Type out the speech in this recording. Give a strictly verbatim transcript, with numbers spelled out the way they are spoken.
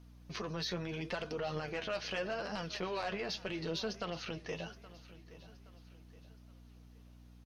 Informació militar durant la Guerra Freda en féu àrees perilloses de la frontera.